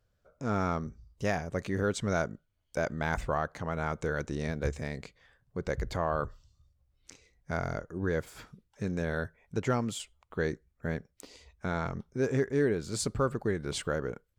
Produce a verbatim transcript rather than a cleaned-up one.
Um, yeah, like you heard some of that that math rock coming out there at the end, I think, with that guitar uh, riff in there. The drums, great, right? Um, here, here it is. This is a perfect way to describe it.